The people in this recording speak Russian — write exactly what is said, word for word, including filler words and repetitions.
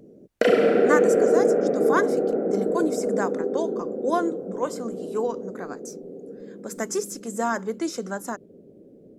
Надо сказать, что фанфики далеко не всегда про то, как он бросил ее на кровать. По статистике за две тысячи двадцатый